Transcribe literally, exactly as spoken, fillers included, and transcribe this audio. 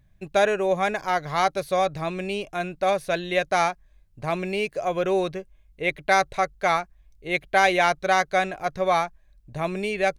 अन्तररोहण आघातसँ धमनी अन्तःशल्यता, धमनीक अवरोध, एकटा थक्का, एकटा यात्रा कण अथवा धमनी रक्त